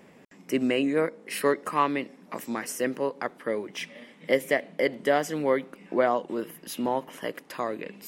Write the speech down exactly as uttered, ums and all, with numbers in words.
The major shortcoming of my simple approach is that it doesn't work well with small click targets.